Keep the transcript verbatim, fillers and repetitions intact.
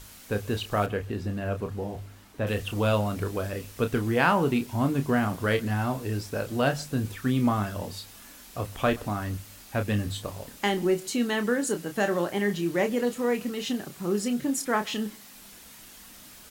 that this project is inevitable, that it's well underway. But the reality on the ground right now is that less than three miles of pipeline have been installed. And with two members of the Federal Energy Regulatory Commission opposing construction,